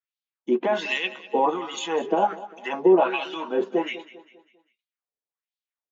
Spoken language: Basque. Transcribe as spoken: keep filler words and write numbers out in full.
Ikasleek ordu luzeetan denbora galdu besterik.